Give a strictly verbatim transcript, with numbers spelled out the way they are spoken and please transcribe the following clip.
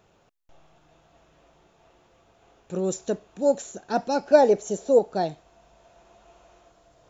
просто покс апокалипсис okko